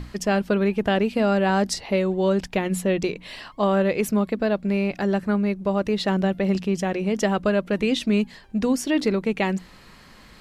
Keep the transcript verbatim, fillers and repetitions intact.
चार फरवरी की तारीख है और आज है वर्ल्ड कैंसर डे। और इस मौके पर अपने लखनऊ में एक बहुत ही शानदार पहल की जा रही है, जहां पर अब प्रदेश में दूसरे जिलों के कैंसर